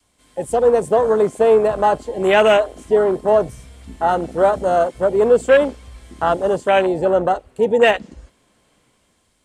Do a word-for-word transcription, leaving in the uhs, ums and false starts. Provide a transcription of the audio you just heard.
It's something that's not really seen that much in the other steering quads um, throughout the throughout the industry um, in Australia and New Zealand, but keeping that